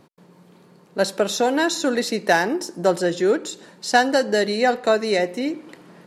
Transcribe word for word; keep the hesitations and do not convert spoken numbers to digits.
Les persones sol·licitants dels ajuts s'han d'adherir al codi ètic